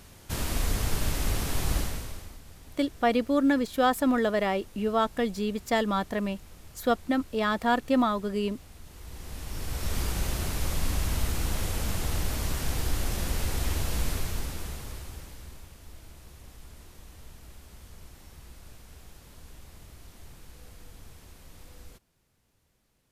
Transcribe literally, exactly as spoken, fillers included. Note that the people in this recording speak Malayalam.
ത്തിൽ പരിപൂർണ്ണ വിശ്വാസമുള്ളവരായി യുവാക്കൾ ജീവിച്ചാൽ മാത്രമേ സ്വപ്നം യാഥാർത്ഥ്യമാകുകയും